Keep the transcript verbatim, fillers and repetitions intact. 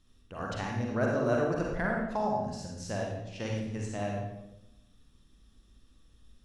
D'Artagnan read the letter with apparent calmness and said, shaking his head,